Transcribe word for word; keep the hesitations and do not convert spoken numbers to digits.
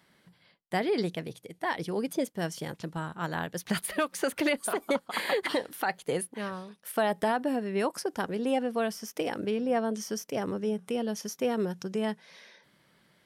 Där är det lika viktigt. Där, yoga teams behövs egentligen på alla arbetsplatser också, skulle jag säga. Faktiskt. Ja. För att där behöver vi också ta, vi lever våra system. Vi är levande system och vi är en del av systemet. Och det,